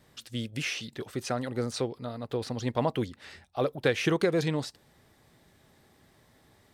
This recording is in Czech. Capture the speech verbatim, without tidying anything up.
vyšší, ty oficiální organizace na, na to samozřejmě pamatují, ale u té široké veřejnosti